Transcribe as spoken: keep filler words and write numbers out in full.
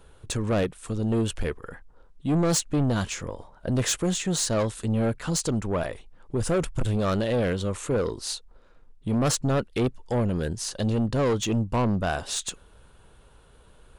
to write for the newspaper. You must be natural and express yourself in your accustomed way, without putting on airs or frills. You must not ape ornaments and indulge in bombast